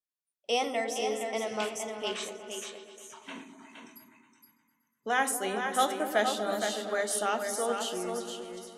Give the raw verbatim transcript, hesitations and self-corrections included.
and nurses and amongst patients. Lastly, health professionals should wear soft-soled shoes